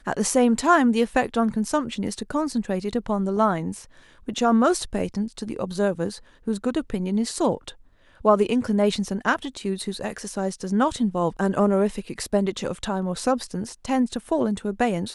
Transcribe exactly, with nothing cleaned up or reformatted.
At the same time, the effect on consumption is to concentrate it upon the lines which are most patent to the observers whose good opinion is sought, while the inclinations and aptitudes whose exercise does not involve an honorific expenditure of time or substance tends to fall into abeyance